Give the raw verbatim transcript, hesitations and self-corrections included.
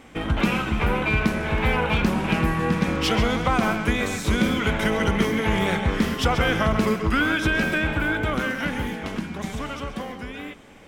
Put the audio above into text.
Je me baladais sous le coup de minuit, j'avais un peu bu, j'étais plutôt aigri, quand soudain j'entendis